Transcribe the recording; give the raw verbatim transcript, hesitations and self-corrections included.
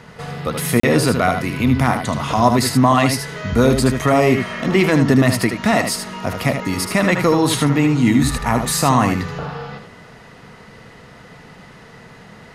But fears about the impact on harvest mice, birds of prey, and even domestic pets have kept these chemicals from being used outside.